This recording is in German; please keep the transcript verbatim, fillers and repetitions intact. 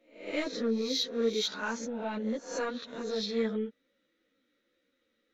Irrtümlich wurde die Straßenbahn mitsamt Passagieren